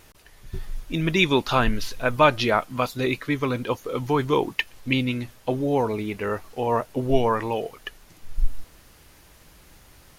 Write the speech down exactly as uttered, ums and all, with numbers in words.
In medieval times, a "vajja" was the equivalent of a voivode, meaning a war leader or warlord.